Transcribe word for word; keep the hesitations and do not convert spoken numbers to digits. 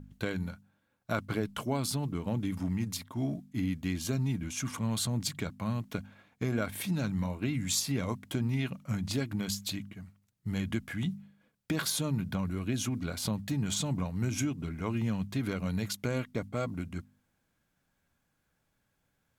Ten, après trois ans de rendez-vous médicaux et des années de souffrances handicapantes, elle a finalement réussi à obtenir un diagnostic. Mais depuis, personne dans le réseau de la santé ne semble en mesure de l'orienter vers un expert capable de